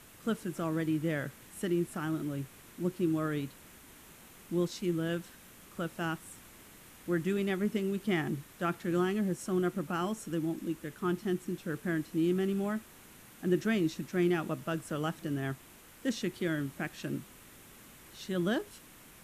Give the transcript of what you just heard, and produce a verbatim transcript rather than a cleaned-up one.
Clifford's already there, sitting silently, looking worried. Will she live? Cliff asks. We're doing everything we can. Doctor Langer has sewn up her bowels so they won't leak their contents into her peritoneum anymore, and the drain should drain out what bugs are left in there. This should cure infection. She'll live?